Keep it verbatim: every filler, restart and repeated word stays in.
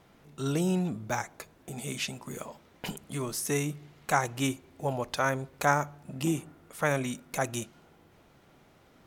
Lean back in Haitian Creole. You will say kage one more time, kage. Finally, kage.